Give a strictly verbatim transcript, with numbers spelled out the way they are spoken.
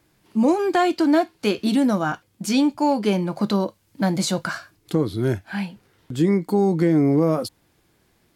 問題となっているのは人口減のことなんでしょうか。そうですね、はい、人口減は